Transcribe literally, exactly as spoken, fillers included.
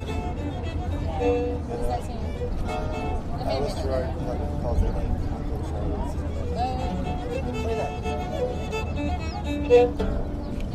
What was that saying? I was right, like, calls it like, uh, look at that.